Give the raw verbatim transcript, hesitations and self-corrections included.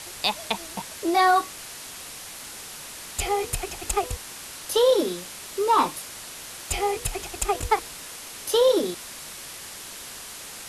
Nope. T. Net. T.